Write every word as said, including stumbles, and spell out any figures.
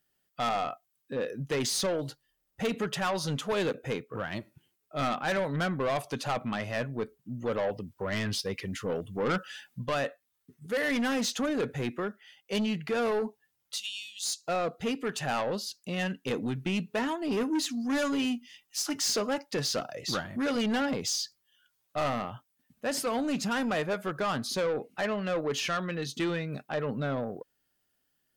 uh, they sold paper towels and toilet paper. Right. Uh, I don't remember off the top of my head with what all the brands they controlled were, but very nice toilet paper. And you'd go to use uh, paper towels, and it would be Bounty. It was really, it's like Selecta-size. Right. Really nice. Uh, that's the only time I've ever gone. So I don't know what Charmin is doing. I don't know.